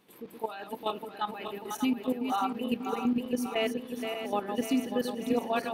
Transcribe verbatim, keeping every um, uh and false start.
the call could come while they're listening to uh, me, doing me this well, or listening to this video, or